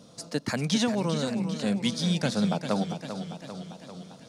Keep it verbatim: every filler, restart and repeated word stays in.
근데 단기적으로는 위기가 저는 맞다고 맞다고 맞다고 맞다고